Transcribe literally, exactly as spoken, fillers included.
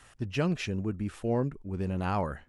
The junction would be formed within an hour.